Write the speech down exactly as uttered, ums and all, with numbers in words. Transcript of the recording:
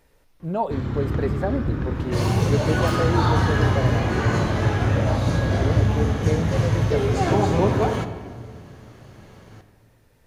No, y pues precisamente porque yo quería pedir dos cosas para la mañana. Yo no quiero que un menor esté aquí. ¿Cómo? ¿Cómo?